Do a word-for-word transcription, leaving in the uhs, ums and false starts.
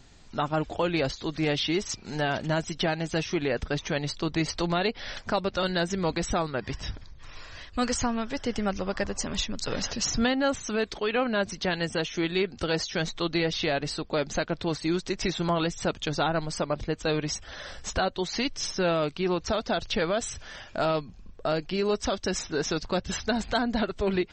აღარ ყოლია სტუდიაში ის ნაზი ჯანეზაშვილია დღეს ჩვენი სტუდიის სტუმარი. ქალბატონ ნაზი, მოგესალმებით. მოგესალმებით, დიდი მადლობა გადაცემაში მოწვევისთვის. სმენელს ვეტყვი, რომ ნაზი ჯანეზაშვილი დღეს ჩვენ სტუდიაში არის უკვე საქართველოს იუსტიციის უმაღლესი საბჭოს არამოსამართლე წევრის სტატუსით. გილოცავთ არჩევას, გილოცავთ ეს ესე ვთქვათ სტანდარტული